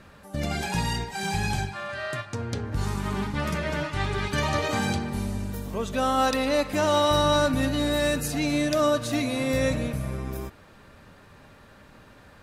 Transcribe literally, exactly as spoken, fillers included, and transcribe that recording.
ڕۆژگارێکە منت چیرۆکی